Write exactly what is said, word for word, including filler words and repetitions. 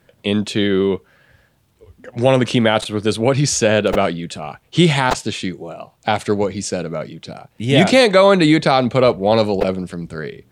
into one of the key matches with this, what he said about Utah. He has to shoot well after what he said about Utah. Yeah. You can't go into Utah and put up one of eleven from three.